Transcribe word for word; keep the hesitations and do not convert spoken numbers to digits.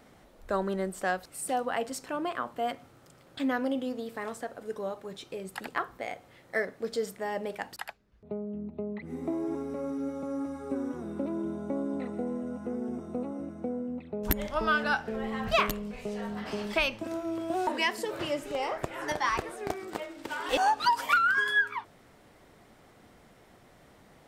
filming and stuff. So I just put on my outfit, and now I'm going to do the final step of the glow up, which is the outfit, or which is the makeup. Oh my god. Yeah. Okay. We have Sophia's gift. The bag is